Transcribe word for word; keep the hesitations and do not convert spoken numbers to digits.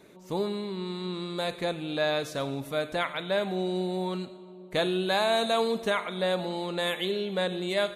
ثم كلا سوف تعلمون كلا لو تعلمون علم اليقين